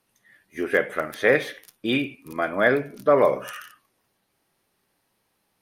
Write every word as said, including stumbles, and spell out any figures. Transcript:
Josep Francesc i Manuel d'Alòs.